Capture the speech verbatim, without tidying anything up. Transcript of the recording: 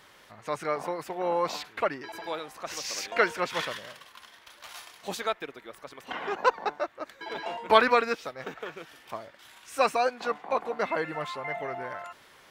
さすがそそこをしっかりそこは透かしましたね。しっかり透かしましたね。欲しがってる時は透かしますからね。バリバリでしたね。はい。さあさんじゅっぱこめ入りましたねこれで。